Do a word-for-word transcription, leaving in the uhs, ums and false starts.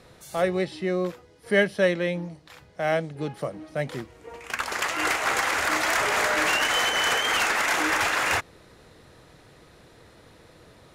I wish you fair sailing and good fun. Thank you.